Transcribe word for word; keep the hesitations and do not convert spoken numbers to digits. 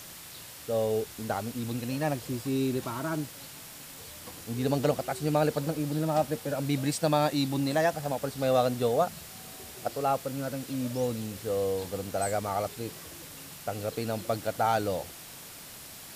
So, yung daming ibon kanina, nagsisiliparan. Hindi naman galong kataas yung mga lipad ng ibon nila mga kapre, pero ang bibilis na mga ibon nila yan, kasama pa rin si Mayawakan Jowa. At wala pa rin natin ibon. So, ganoon talaga mga kalapit. Tanggapin ang pagkatalo.